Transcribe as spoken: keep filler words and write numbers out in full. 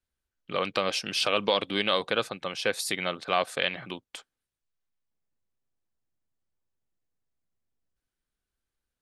لو انت مش مش شغال باردوينو او كده، فانت مش شايف السيجنال بتلعب في انهي حدود.